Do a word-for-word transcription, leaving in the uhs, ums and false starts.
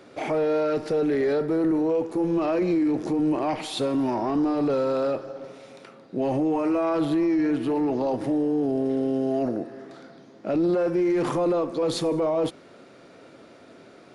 الحياة ليبلوكم أيكم أحسن عملا وهو العزيز الغفور الذي خلق سبع